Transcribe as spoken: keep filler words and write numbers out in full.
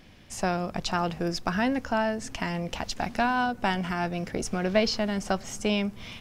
So a child who's behind the class can catch back up and have increased motivation and self-esteem,